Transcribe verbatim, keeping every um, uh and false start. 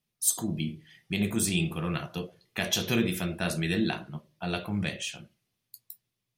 Scooby viene così incoronato Cacciatore di fantasmi dell'anno alla convention.